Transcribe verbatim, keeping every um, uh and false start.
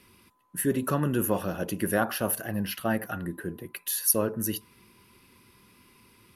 Für die kommende Woche hat die Gewerkschaft einen Streik angekündigt. Sollten sich